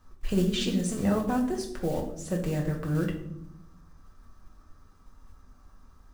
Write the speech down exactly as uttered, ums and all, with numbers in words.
"Pity she doesn't know about this pool," said the other bird.